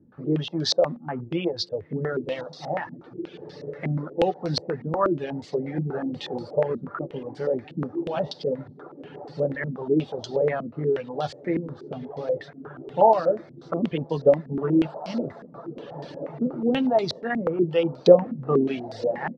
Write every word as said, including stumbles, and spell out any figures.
gives you some idea as to where they're at, and opens the door then for you then to pose a couple of very key questions when their belief is way out here in left field someplace, or some people don't believe anything. But when they say they don't believe that,